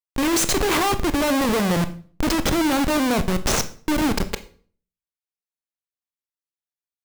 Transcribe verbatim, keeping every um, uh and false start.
News to the help of many women, but a number of methods.